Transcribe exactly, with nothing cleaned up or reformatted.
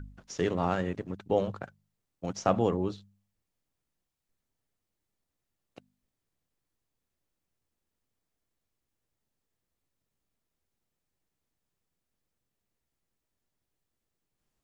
Sei lá, ele é muito bom, cara. Muito saboroso.